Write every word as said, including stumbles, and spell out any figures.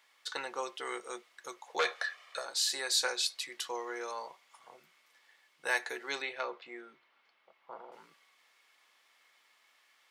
just going to go through a, a quick uh, C S S tutorial um, that could really help you um,